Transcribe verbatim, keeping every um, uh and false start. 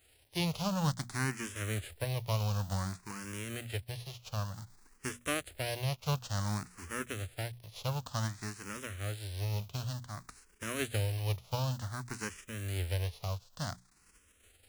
The encounter with the carriages having sprung upon Winterbourne from the image of Missus Charman, his thoughts by a natural channel referred to the fact that several cottages and other houses in the two Hincocks, now his own, would fall into her possession in the event of South's death.